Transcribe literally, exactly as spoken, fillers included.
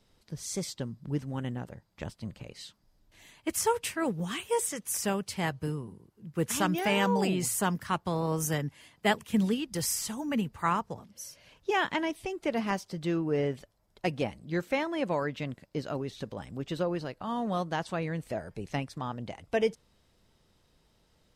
the system with one another, just in case. It's so true. Why is it so taboo with some families, some couples, and that can lead to so many problems? Yeah, and I think that it has to do with, again, your family of origin is always to blame, which is always like, oh, well, that's why you're in therapy. Thanks, Mom and Dad. But it's